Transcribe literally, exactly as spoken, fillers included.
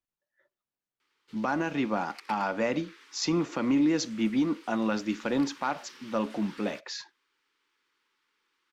Van arribar a haver-hi cinc famílies vivint en les diferents parts del complex.